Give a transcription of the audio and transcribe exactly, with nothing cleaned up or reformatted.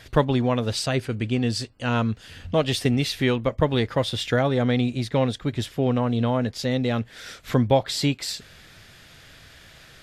probably one of the safer beginners, um, not just in this field, but probably across Australia. I mean, he, he's gone as quick as four ninety-nine at Sandown from box six.